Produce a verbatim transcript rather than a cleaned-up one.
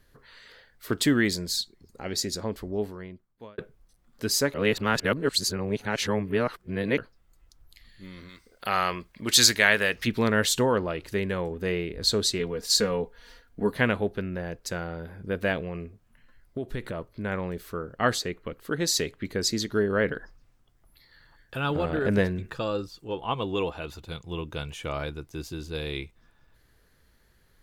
for two reasons. Obviously, it's a home for Wolverine, but the second is um, which is a guy that people in our store like, they know, they associate with. So we're kind of hoping that uh, that that one will pick up, not only for our sake, but for his sake, because he's a great writer. And I wonder uh, if and it's then, because, well, I'm a little hesitant, a little gun shy, that this is a